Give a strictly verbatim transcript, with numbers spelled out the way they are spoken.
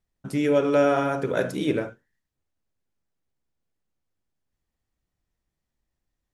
دي ولا تبقى تقيلة؟